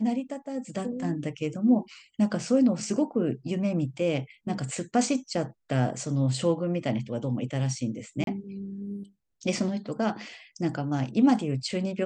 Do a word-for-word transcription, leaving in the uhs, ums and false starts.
成り立たずだったんだけれども、なんかそういうのをすごく夢見て、なんか突っ走っちゃった、その将軍みたいな人がどうもいたらしいんですね。で、その人が、なんかまあ、今でいう中二病